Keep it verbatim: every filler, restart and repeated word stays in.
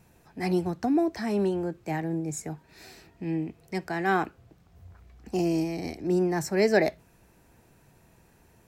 何事もタイミングってあるんですよ。うん、だから、えー、みんなそれぞれ